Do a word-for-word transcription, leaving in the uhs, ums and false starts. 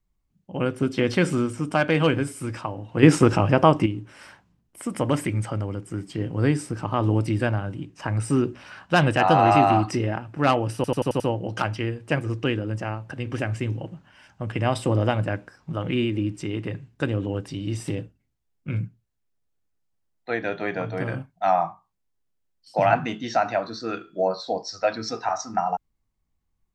我的直觉确实是在背后也会思考，我会思考一下到底是怎么形成的我的直觉，我会思考它的逻辑在哪里，尝试让人家更容易去理啊，解啊，不然我说说说说，我感觉这样子是对的，人家肯定不相信我嘛，我肯定要说的让人家容易理解一点，更有逻辑一些。嗯，对的，对的，对的好的，啊。果然，是，你第三条就是我所指的，就是他是拿来